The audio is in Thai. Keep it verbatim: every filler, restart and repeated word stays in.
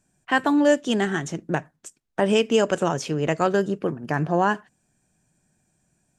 ถ้าต้องเลือกกินอาหารชนิดแบบประเทศเดียวไปตลอดชีวิตแล้วก็เลือกญี่ปุ่นเหมือนกันเพราะว่า